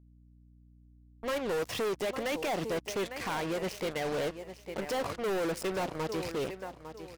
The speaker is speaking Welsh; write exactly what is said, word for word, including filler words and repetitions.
Mae'n modd rhedeg neu gerdded trwy'r cae Efelychu Newydd, ond dewch nôl os yw'n ormod i chi.